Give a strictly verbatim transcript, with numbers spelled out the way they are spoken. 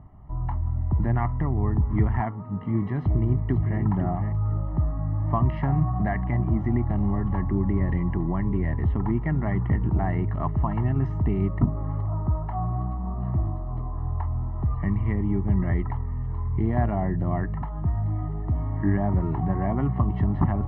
Then afterward you have you just need to print the function that can easily convert the two D array into one D array. So we can write it like a final state, and here you can write arr dot revel. The revel functions help